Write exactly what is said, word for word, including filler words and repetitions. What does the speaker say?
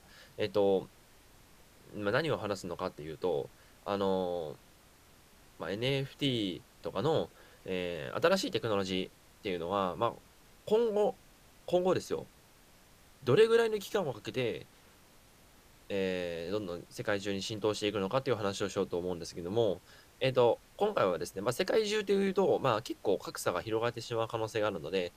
えっと、まあ、何を話すのかっていうと、あの、まあ、エヌエフティー とかの、えー、新しいテクノロジーっていうのは、まあ、今後、今後ですよ、どれぐらいの期間をかけて、えー、どんどん世界中に浸透していくのかっていう話をしようと思うんですけども、えっと、今回はですね、まあ、世界中というと、まあ、結構格差が広がってしまう可能性があるので、